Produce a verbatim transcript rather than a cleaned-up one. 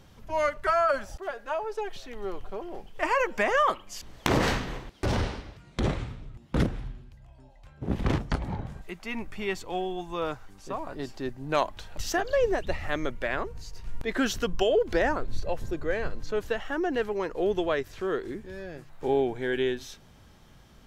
before it goes. Brett, that was actually real cool. It had a bounce. It didn't pierce all the sides. It, it did not. Does that mean that the hammer bounced? Because the ball bounced off the ground. So if the hammer never went all the way through. Yeah. Oh, here it is.